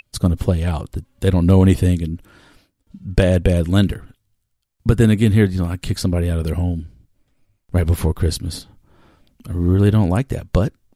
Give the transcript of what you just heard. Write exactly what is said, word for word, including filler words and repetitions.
it's going to play out, that they don't know anything and bad, bad lender. But then again here, you know, I kick somebody out of their home right before Christmas. I really don't like that, but